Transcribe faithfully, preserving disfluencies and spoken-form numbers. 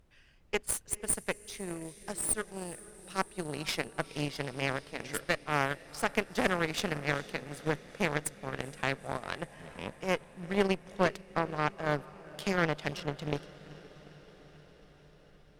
It's specific to a certain population of Asian Americans sure. that are second generation Americans with parents born in Taiwan. Mm-hmm. It really put a lot of care and attention into making